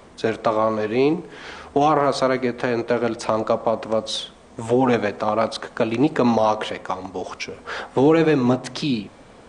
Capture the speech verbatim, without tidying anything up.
ձեր տղաներին, ու առհասարակ եթե այնտեղ էլ ցանկապատված որևէ տարածք կլինի, կմաքրեք ամբողջը, որևէ մտքի